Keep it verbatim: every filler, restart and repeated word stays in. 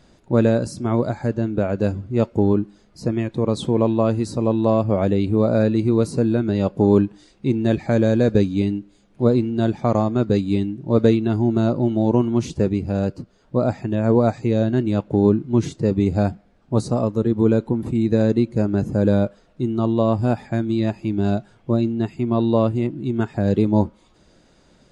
ولا أسمع أحدا بعده يقول: سمعت رسول الله صلى الله عليه وآله وسلم يقول: إن الحلال بين وإن الحرام بين وبينهما أمور مشتبهات، وأحيانا يقول مشتبهة. وسأضرب لكم في ذلك مثلا: إن الله حمي حمى، وإن حمى الله محارمه.